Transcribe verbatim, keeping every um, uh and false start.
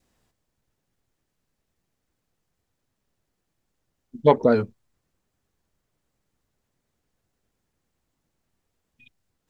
بالظبط، ايوه.